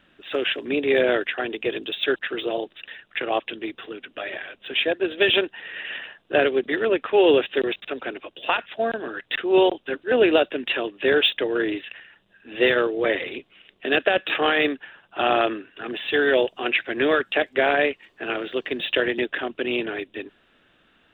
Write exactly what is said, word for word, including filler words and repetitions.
social media or trying to get into search results, which would often be polluted by ads. So she had this vision that it would be really cool if there was some kind of a platform or a tool that really let them tell their stories their way. And at that time, um, I'm a serial entrepreneur, tech guy, and I was looking to start a new company, and I'd been